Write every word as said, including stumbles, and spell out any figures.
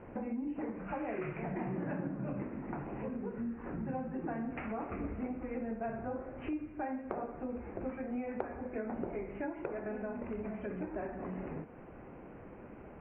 にしゅう早いですね。Drodzy Państwo, dziękujemy bardzo. Ci z Państwa, którzy nie zakupią dzisiaj książki, a będą chcieli przeczytać,